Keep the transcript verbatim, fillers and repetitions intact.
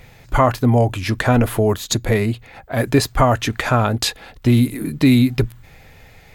part of the mortgage you can afford to pay, uh, this part you can't. The the the